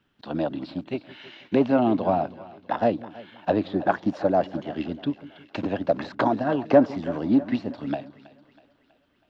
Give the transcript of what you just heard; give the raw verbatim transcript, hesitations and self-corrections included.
notre maire d'une cité, mais dans un endroit pareil, avec ce parti de solage qui dirigeait tout, quel véritable scandale qu'un de ses ouvriers puisse être maire.